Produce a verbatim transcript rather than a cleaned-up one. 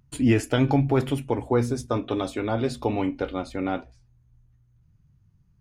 y están compuestos por jueces tanto nacionales como internacionales.